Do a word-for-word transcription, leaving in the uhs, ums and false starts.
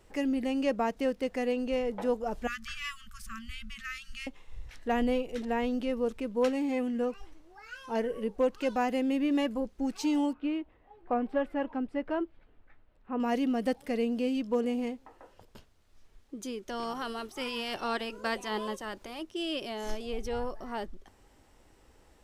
कर मिलेंगे, बातें होते करेंगे, जो अपराधी है उनको सामने भी लाएंगे लाने लाएंगे बोल के बोले हैं उन लोग। और रिपोर्ट के बारे में भी मैं पूछी हूँ कि काउंसलर सर कम से कम हमारी मदद करेंगे ही बोले हैं। जी, तो हम आपसे ये और एक बात जानना चाहते हैं कि ये जो